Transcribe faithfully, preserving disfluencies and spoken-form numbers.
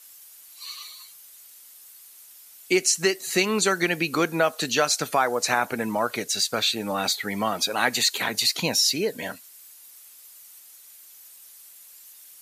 It's that things are going to be good enough to justify what's happened in markets, especially in the last three months. And I just, I just can't see it, man.